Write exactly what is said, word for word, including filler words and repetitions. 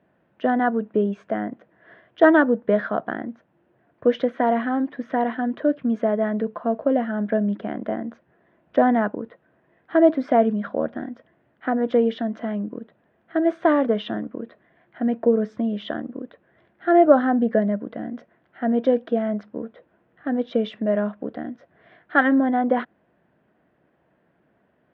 جا نبود بایستند. جا نبود بخوابند. پشت سر هم تو سر هم تک می زدند و کاکل هم را می کندند. جا نبود. همه تو سری می خوردند. همه جایشان تنگ بود. همه سردشان بود. همه گرسنه‌شان بود. همه با هم بیگانه بودند. همه جا گند بود. همه چشم به راه بودند. همه مانند